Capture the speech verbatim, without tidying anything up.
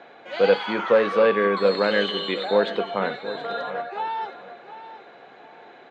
but a few plays later, the runners would be forced to punt.